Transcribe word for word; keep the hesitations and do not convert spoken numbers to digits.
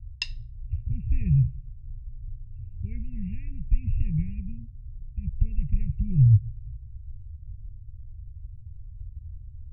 Ou seja, o Evangelho tem chegado a toda criatura.